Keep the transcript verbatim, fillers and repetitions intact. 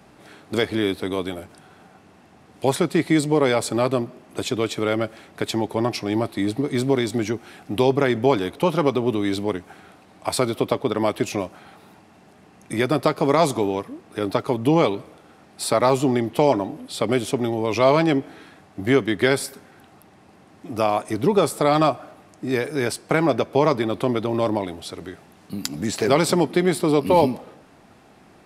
dve hiljadite. godine. Posle tih izbora ja se nadam da će doći vreme kad ćemo konačno imati izbore između dobra i boljeg. To treba da budu izbori. A sad je to tako dramatično. Jedan takav razgovor, jedan takav duel sa razumnim tonom, sa međusobnim uvažavanjem, bio bi gest da i druga strana je, je spremna da poradi na tome da unormalimo Srbiju. Da li sam optimista za to?